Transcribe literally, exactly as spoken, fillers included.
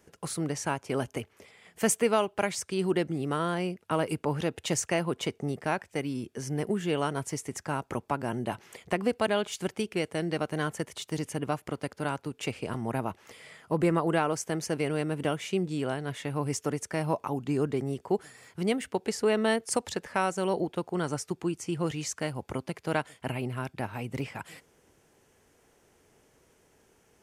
osmdesáti lety. Festival Pražský hudební máj, ale i pohřeb českého četníka, který zneužila nacistická propaganda. Tak vypadal čtvrtý květen devatenáct set čtyřicet dva v protektorátu Čechy a Morava. Oběma událostem se věnujeme v dalším díle našeho historického audiodeníku. V němž popisujeme, co předcházelo útoku na zastupujícího říšského protektora Reinharda Heydricha.